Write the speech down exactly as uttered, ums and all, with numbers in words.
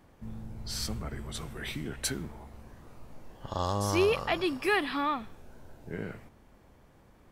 Somebody was over here too. Ah. See, I did good, huh? Yeah.